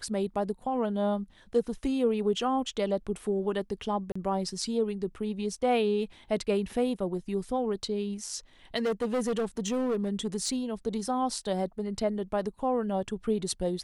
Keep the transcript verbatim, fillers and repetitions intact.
remarks made by the coroner that the theory which Archdale had put forward at the club and Bryce's hearing the previous day had gained favour with the authorities, and that the visit of the juryman to the scene of the disaster had been intended by the coroner to predispose